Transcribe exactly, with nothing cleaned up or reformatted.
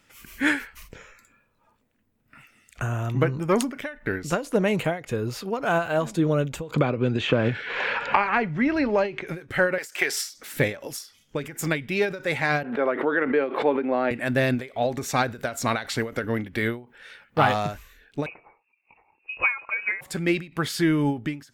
Um, but those are the characters. Those are the main characters. What uh, else do you want to talk about in the show? I really like that Paradise Kiss fails. Like, it's an idea that they had. They're like, we're going to build a clothing line, and then they all decide that that's not actually what they're going to do. Right. Uh, like, to maybe pursue being